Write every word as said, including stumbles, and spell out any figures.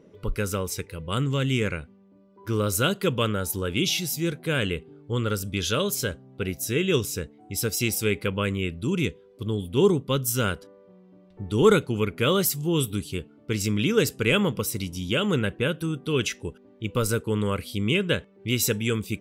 Показался кабан Валера. Глаза кабана зловеще сверкали. Он разбежался, прицелился и со всей своей кабаньей дури пнул Дору под зад. Дора кувыркалась в воздухе, приземлилась прямо посреди ямы на пятую точку, и по закону Архимеда весь объем